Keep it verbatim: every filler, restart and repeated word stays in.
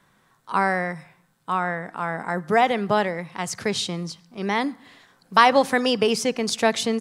our, our, our, our bread and butter as Christians. Amen? Bible for me, basic instructions.